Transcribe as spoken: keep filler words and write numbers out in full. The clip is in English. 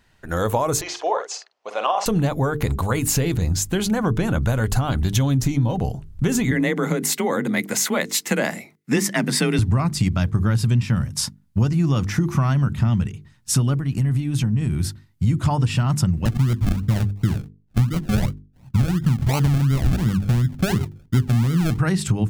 Partner of Odyssey Sports. With an awesome network and great savings, there's never been a better time to join T-Mobile. Visit your neighborhood store to make the switch today. This episode is brought to you by Progressive Insurance. Whether you love true crime or comedy, celebrity interviews or news, you call the shots on what you podcast to. And guess what? Now you can plug them into your insurance too with the Name Your Price tool